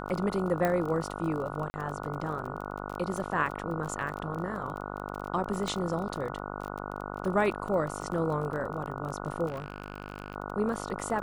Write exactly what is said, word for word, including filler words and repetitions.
admitting the very worst view of what has been done. It is a fact we must act on now. Our position is altered. The right course is no longer what it was before. We must accept